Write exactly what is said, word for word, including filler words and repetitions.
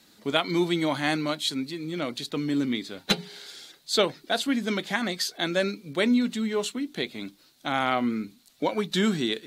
without moving your hand much, and you know, just a millimeter. So that's really the mechanics. And then when you do your sweep picking, um, what we do here